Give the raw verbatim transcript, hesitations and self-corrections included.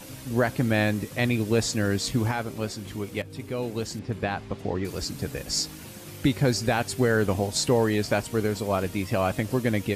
recommend any listeners who haven't listened to it yet to go listen to that before you listen to this, because that's where the whole story is. That's where there's a lot of detail. I think we're going to get